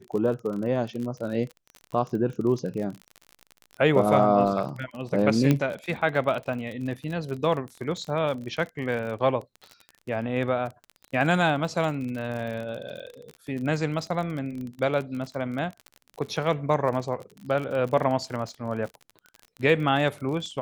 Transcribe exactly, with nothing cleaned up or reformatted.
الكليه الفلانيه عشان مثلا ايه تعرف تدير فلوسك يعني. ايوه فاهم قصدك ف... فاهم قصدك بس فاهمني؟ انت في حاجه بقى تانية، ان في ناس بتدور فلوسها بشكل غلط. يعني ايه بقى؟ يعني انا مثلا آه، في نازل مثلا من بلد مثلا ما، كنت شغال بره مصر بره مصر مثلا وليكن، جايب معايا فلوس